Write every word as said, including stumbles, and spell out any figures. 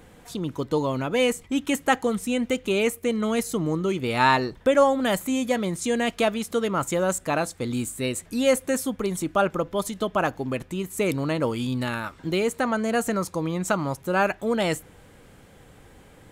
Himiko Toga una vez y que está consciente que este no es su mundo ideal, pero aún así ella menciona que ha visto demasiadas caras felices y este es su principal propósito para convertirse en una heroína. De esta manera se nos comienza a mostrar una